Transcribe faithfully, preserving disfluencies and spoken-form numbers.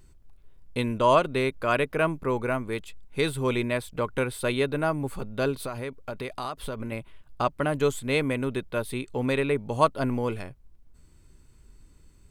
ਇੰਦੌਰ ਦੇ ਕਾਰਿਆਕ੍ਰਮ ਪ੍ਰੋਗਰਾਮ ਵਿੱਚ his ਹੋਲੀਨੈਸ doctor Syedna Mufaddal ਸਾਹੇਬ ਅਤੇ ਆਪ ਸਭ ਨੇ ਆਪਣਾ ਜੋ ਸਨੇਹ ਮੈਨੂੰ ਦਿੱਤਾ ਸੀ, ਉਹ ਮੇਰੇ ਲਈ ਬਹੁਤ ਅਨਮੋਲ ਹੈ।